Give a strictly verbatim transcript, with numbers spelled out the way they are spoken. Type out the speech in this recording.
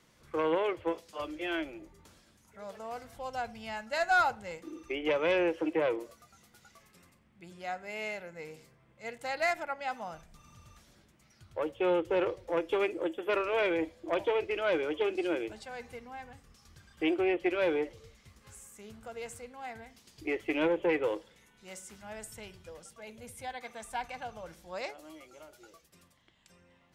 Rodolfo Damián. Rodolfo Damián. ¿De dónde? Villaverde, Santiago. Villaverde. ¿El teléfono, mi amor? ocho cero nueve, ocho dos nueve, ocho dos nueve. ocho dos nueve. cinco uno nueve. cinco uno nueve. diecinueve sesenta y dos. diecinueve sesenta y dos. Bendiciones, que te saque Rodolfo, ¿eh? Amén, gracias.